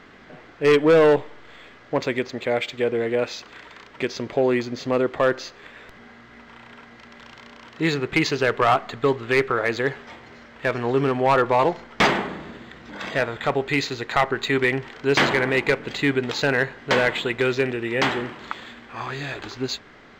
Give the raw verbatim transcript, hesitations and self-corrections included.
It will, once I get some cash together, I guess, get some pulleys and some other parts. These are the pieces I brought to build the vaporizer. I have an aluminum water bottle. I have a couple pieces of copper tubing. This is going to make up the tube in the center that actually goes into the engine. Oh yeah, does this